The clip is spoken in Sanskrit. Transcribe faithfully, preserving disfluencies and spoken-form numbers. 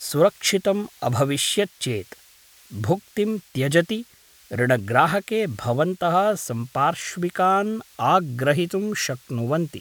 सुरक्षितम् अभविष्यत् चेत् भुक्तिं त्यजति ऋणग्राहके भवन्तः सम्पार्श्विकान् आग्रहितुं शक्नुवन्ति।